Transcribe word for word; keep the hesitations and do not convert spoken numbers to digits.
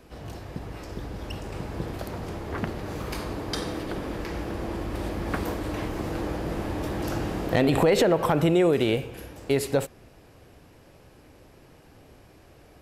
An equation of continuity is the